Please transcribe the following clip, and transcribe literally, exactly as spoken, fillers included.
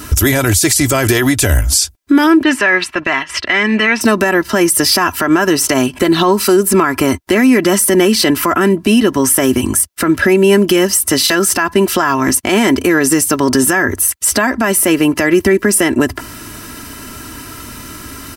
three hundred sixty-five day returns. Mom deserves the best, and there's no better place to shop for Mother's Day than Whole Foods Market. They're your destination for unbeatable savings. From premium gifts to show-stopping flowers and irresistible desserts. Start by saving thirty-three percent with